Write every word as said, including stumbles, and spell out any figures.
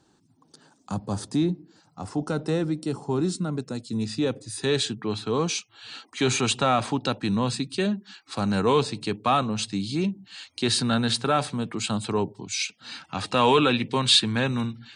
Από αυτή, αφού κατέβηκε χωρίς να μετακινηθεί από τη θέση του ο Θεός, πιο σωστά αφού ταπεινώθηκε, φανερώθηκε πάνω στη γη και συνανεστράφη με τους ανθρώπους. Αυτά όλα λοιπόν σημαίνουν